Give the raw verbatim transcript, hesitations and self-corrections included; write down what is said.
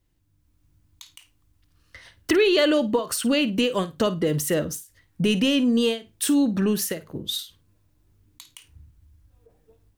Three yellow box wey dey on top themselves, dey dey near two blue circles.